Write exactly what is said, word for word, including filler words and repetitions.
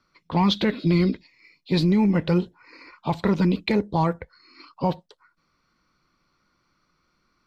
Cronstedt named his new metal after the nickel part of